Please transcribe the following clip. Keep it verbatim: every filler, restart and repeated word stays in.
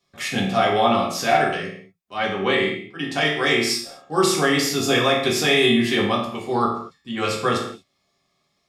in Taiwan on Saturday. By the way, pretty tight race. Horse race, as they like to say, usually a month before the U S president.